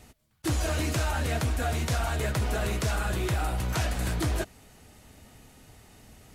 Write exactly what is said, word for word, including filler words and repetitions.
Tutta l'Italia, tutta l'Italia, tutta l'Italia.